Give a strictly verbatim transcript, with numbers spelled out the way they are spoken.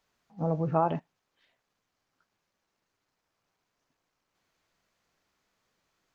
non lo puoi fare.